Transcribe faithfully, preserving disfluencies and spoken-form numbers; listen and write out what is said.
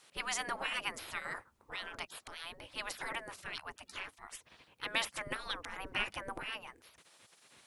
He was in the wagon, sir, Reynolds explained. He was hurt in the fight with the Kaffirs, and Mister Nolan brought him back in the wagons.